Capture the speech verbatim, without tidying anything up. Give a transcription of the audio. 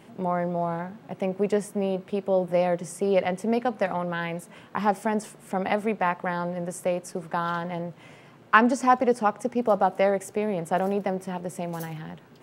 more and more. I think we just need people there to see it and to make up their own minds. I have friends from every background in the States who've gone, and I'm just happy to talk to people about their experience. I don't need them to have the same one I had.